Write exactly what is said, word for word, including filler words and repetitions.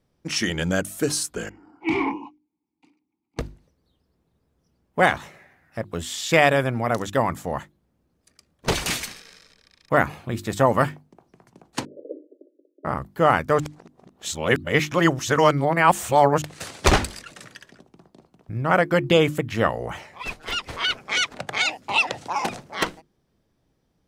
punching in that fist then. Well, that was sadder than what I was going for. Well, at least it's over. Oh, God, those slavishly sit on now flowers. Not a good day for Joe.